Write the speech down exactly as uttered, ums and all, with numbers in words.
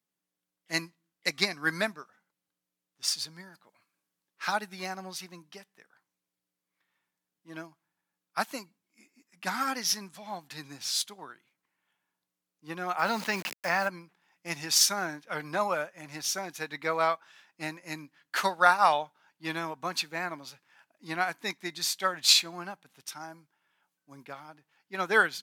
And again, remember, this is a miracle. How did the animals even get there? You know, I think God is involved in this story. You know, I don't think Adam and his sons, or Noah and his sons had to go out and, and corral, you know, a bunch of animals. You know, I think they just started showing up at the time when God, you know, there's